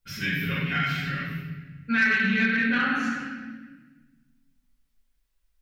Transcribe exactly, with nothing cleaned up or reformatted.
Say Fidel Castro. Maddie, do you have any thoughts?